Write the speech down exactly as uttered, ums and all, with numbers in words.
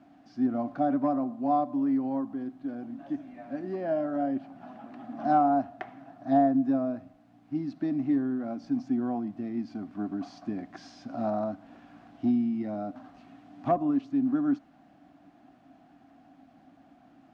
you know, kind of on a wobbly orbit. And, yeah, right. Uh, and uh, he's been here uh, since the early days of River Styx. Uh, he uh, published in River